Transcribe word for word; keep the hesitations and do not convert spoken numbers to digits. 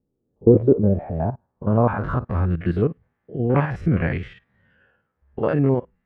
هو جزء من الحياة وأنا راح أتخطى هذا الجزء وراح أستمر أعيش، وأنه